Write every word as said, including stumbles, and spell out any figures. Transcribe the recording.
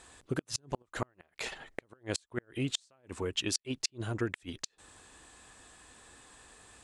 Look at the symbol of Karnak, covering a square each side of which is eighteen hundred feet.